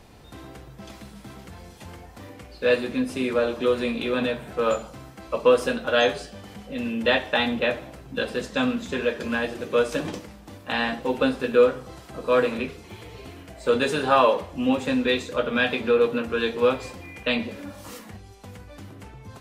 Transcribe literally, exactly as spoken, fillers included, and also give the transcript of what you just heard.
So as you can see, while closing, even if uh, a person arrives in that time gap, the system still recognizes the person and opens the door accordingly. So this is how motion based automatic door opener project works. Thank you.